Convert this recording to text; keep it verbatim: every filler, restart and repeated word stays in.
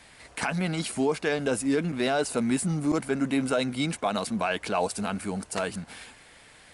Kann mir nicht vorstellen, dass irgendwer es vermissen wird, wenn du dem seinen Genspann aus dem Wald klaust, in Anführungszeichen.